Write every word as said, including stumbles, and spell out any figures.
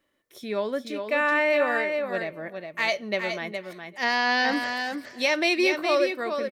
Geology, Geology guy, guy or, or whatever. Whatever. I, never I, mind. Never mind. Um, um yeah, maybe you yeah, call maybe it broken,